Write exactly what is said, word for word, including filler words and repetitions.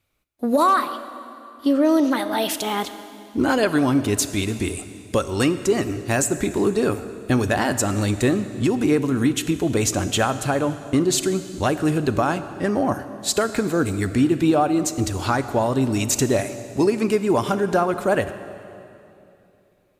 Why? You ruined my life, Dad. Not everyone gets B two B, but LinkedIn has the people who do. And with ads on LinkedIn, you'll be able to reach people based on job title, industry, likelihood to buy, and more. Start converting your B two B audience into high-quality leads today. We'll even give you a one hundred dollars credit.